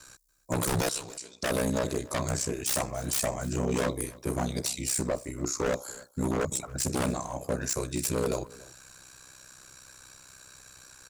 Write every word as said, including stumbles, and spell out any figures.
OK， 但是我觉得大家应该给刚开始想完想完之后要给对方一个提示吧，比如说如果想的是电脑或者手机之类的。